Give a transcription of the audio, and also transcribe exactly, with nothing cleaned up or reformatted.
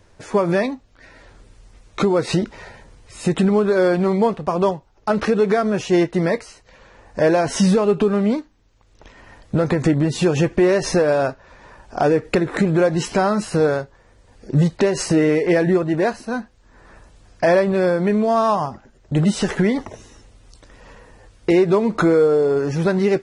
fois vingt que voici. C'est une, euh, une montre pardon, entrée de gamme chez Timex. Elle a six heures d'autonomie. Donc elle fait bien sûr G P S euh, avec calcul de la distance, euh, vitesse et, et allure diverses. Elle a une mémoire de dix circuits. Et donc euh, je vous en dirai